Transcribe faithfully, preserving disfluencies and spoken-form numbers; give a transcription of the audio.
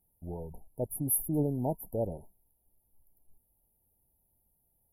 would, but she's feeling much better.